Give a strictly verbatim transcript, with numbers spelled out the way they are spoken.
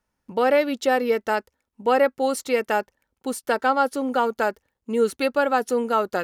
बरे विचार येतात, बरे पोस्ट येतात, पुस्तकां वाचूंक गावतात, न्यूजपेपर वाचूंक गावतात.